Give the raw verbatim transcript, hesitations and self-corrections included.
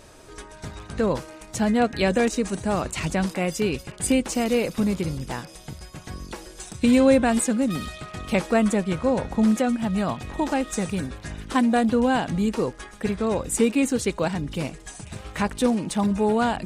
또 저녁 여덟 시부터 자정까지 세 차례 보내드립니다. 비오의 방송은 객관적이고 공정하며 포괄적인 한반도와 미국 그리고 세계 소식과 함께 각종 정보와